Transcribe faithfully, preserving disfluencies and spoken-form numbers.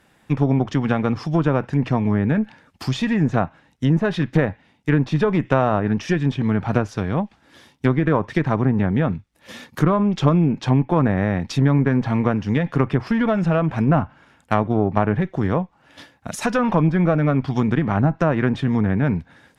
보건복지부 장관 후보자 같은 경우에는 부실 인사, 인사 실패 이런 지적이 있다 이런 취재진 질문을 받았어요. 여기에 대해 어떻게 답을 했냐면 그럼 전 정권에 지명된 장관 중에 그렇게 훌륭한 사람 봤나? 라고 말을 했고요. 사전 검증 가능한 부분들이 많았다 이런 질문에는